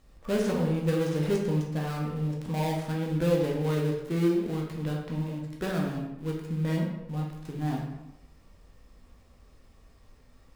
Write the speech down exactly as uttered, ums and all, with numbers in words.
Presently, there was a hissing sound in the small frame building where the three were conducting an experiment which meant much to them.